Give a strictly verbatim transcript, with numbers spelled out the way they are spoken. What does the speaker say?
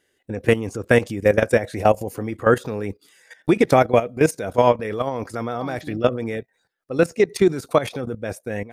an opinion. So thank you. That that's actually helpful for me personally. We could talk about this stuff all day long because I'm I'm actually loving it. But let's get to this question of the best thing.